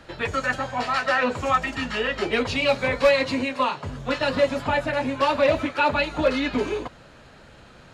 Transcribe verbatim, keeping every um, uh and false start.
Feito dessa formada, eu sou amigo negro. Eu tinha vergonha de rimar. Muitas vezes os parceiros rimavam e eu ficava encolhido.